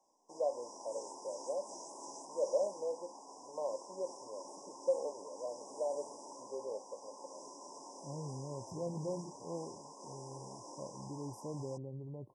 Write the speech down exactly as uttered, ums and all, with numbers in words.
ilave parametreler var ya da mevcut mouse'u yetmiyor. İkisi oluyor. Yani ilave düzeyli olacak mesela. Aynen evet. Yani ben o e, bireysel değerlendirme